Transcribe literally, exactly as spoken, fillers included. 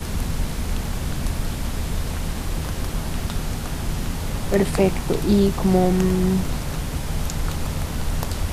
Perfecto. Y como